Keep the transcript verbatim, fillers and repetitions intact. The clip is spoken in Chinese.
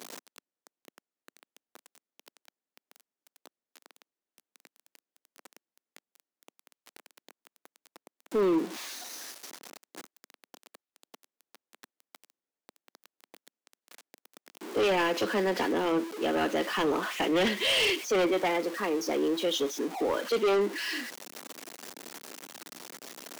嗯。对呀、啊，就看他涨到要不要再看了。反正现在就大家就看一下，银确实挺火。这边